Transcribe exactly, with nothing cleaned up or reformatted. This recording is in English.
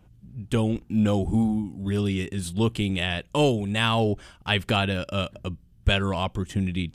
don't know who really is looking at, oh, now I've got a, a, a better opportunity